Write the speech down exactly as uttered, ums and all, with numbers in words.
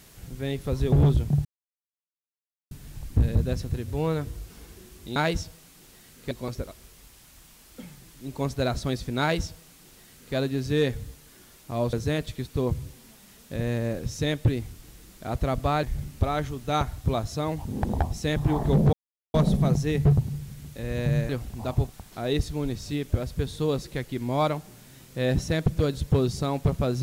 vem fazer uso é, dessa tribuna. E mais, em, considera em considerações finais, quero dizer aos presentes que estou é, sempre a trabalho para ajudar a população, sempre o que eu posso fazer é, da, a esse município, as pessoas que aqui moram, é, sempre estou à disposição para fazer